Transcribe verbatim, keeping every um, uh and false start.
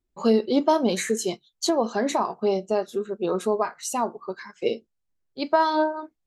会一般没事情。其实我很少会在就是比如说晚下午喝咖啡，一般